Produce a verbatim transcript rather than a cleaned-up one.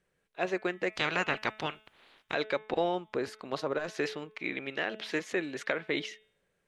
Haz de cuenta que habla de Al Capone. Al Capone, pues como sabrás, es un criminal, pues es el Scarface.